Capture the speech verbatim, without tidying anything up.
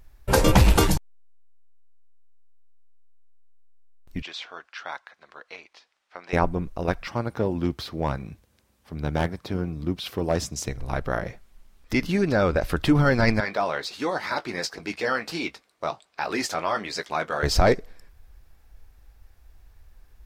You just heard track number eight from the album Electronica Loops one from the Magnatune Loops for Licensing library. Did you know that for two hundred ninety-nine dollars your happiness can be guaranteed? Well, at least on our music library site.